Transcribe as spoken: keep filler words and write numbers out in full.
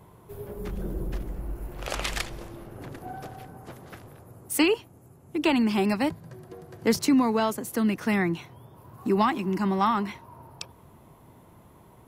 See? You're getting the hang of it. There's two more wells that still need clearing. You want, you can come along.